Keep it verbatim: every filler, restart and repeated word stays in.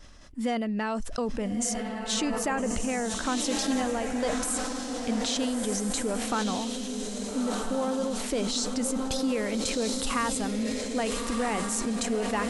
Then a mouth opens, shoots out a pair of concertina-like lips, and changes into a funnel. And the poor little fish disappear into a chasm like threads into a vacuum.